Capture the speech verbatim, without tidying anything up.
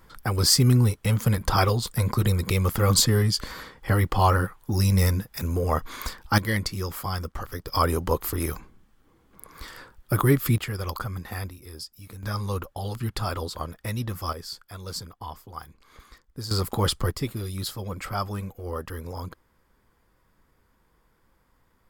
And with seemingly infinite titles, including the Game of Thrones series, Harry Potter, Lean In, and more, I guarantee you'll find the perfect audiobook for you. A great feature that'll come in handy is you can download all of your titles on any device and listen offline. This is of course particularly useful when traveling or during long